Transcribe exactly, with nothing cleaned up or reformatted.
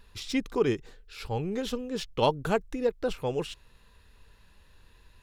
নিশ্চিত করে সঙ্গে সঙ্গে স্টক ঘাটতির একটা সমস্যা